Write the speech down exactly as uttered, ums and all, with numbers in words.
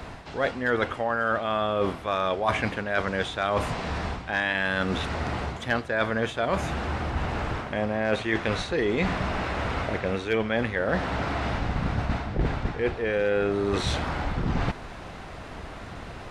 right near the corner of uh, Washington Avenue South and tenth Avenue South. And as you can see, I can zoom in here. It is